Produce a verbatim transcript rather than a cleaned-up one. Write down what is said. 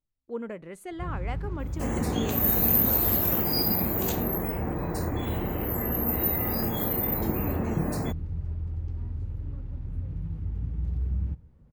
உன்னோட ட்ரெஸ் எல்லாம் அழகா மடிச்சு வச்சிருக்கீங்க.